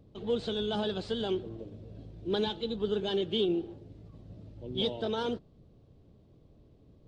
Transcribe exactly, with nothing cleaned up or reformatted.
मकबूल सल्लल्लाहु अलैहि वसल्लम, मनाक़िब बुज़ुर्गान दीन, ये तमाम